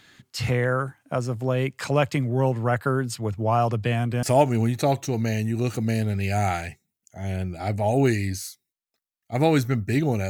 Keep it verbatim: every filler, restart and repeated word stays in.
tear as of late, collecting world records with wild abandon. Told me, when you talk to a man, you look a man in the eye. And I've always, I've always been big on that.